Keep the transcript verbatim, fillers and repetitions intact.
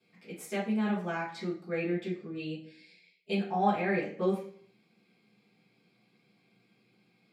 It's stepping out of lack to a greater degree in all areas, both